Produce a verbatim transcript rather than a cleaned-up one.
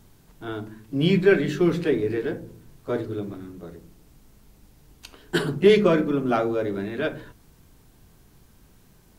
Need र रिसोर्सलाई हेरेर curriculum बनाउनु पर्यो। त्यही करिकुलम लागू गरे भनेर